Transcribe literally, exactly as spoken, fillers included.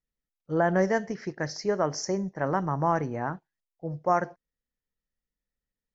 La no identificació del centre a la memòria comporta